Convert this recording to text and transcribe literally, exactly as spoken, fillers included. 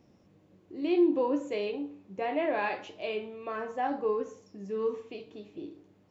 Lim Bo Seng Danaraj and Masagos Zulkifli